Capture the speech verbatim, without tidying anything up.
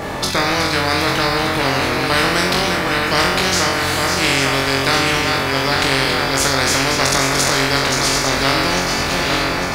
Estamos llevando a cabo con varios eventos de parques y los de Daniel, la verdad que les agradecemos bastante esta ayuda que nos están dando.